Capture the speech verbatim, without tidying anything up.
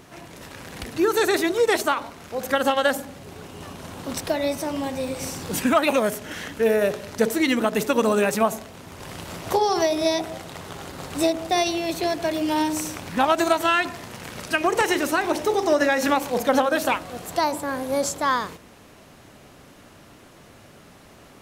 流星選手にいでした。お疲れ様です。お疲れ様です。ありがとうございます。えー、じゃあ次に向かって一言お願いします。神戸で絶対優勝を取ります。頑張ってください。じゃあ森田選手、最後一言お願いします。お疲れ様でした。お疲れ様でした。